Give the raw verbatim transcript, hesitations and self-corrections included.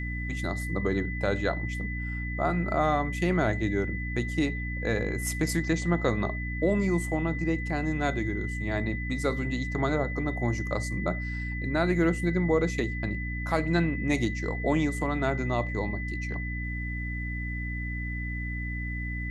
için aslında böyle bir tercih yapmıştım. Ben em, şeyi merak ediyorum. Peki e, spesifikleştirmek adına on yıl sonra direkt kendini nerede görüyorsun? Yani biz az önce ihtimaller hakkında konuştuk aslında. E, nerede görüyorsun dedim bu arada şey hani kalbinden ne geçiyor? on yıl sonra nerede ne yapıyor olmak geçiyor?